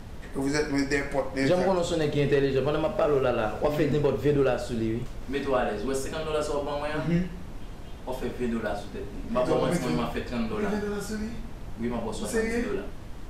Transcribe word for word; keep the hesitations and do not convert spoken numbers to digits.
Vous êtes des potes. J'aime qu'on sonne qui est intelligent. Pendant que je parle là, on fait n'importe vingt dollars sur lui. Mets-toi à l'aise. cinquante dollars sur le banc, on fait vingt dollars sur tête. Ma boîte, moi, m'a fait trente dollars. Oui, ma boîte, soixante dollars.